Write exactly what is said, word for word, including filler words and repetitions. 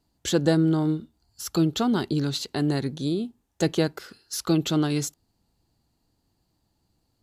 przede mną skończona ilość energii, tak jak skończona jest